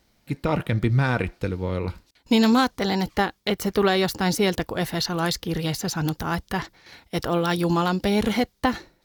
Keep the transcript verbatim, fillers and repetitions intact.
tarkempi määrittely voi olla. Niin no mä ajattelen, että, että se tulee jostain sieltä, kun efesolaiskirjeessä sanotaan, että, että ollaan Jumalan perhettä.